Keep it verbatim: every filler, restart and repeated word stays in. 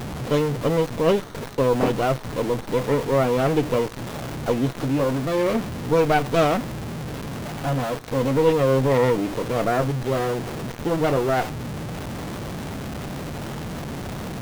things in this place, so my desk, it looks different where I am because I used to be over there, way back there. I know, so everything over, we took out all the junk, still got a lot.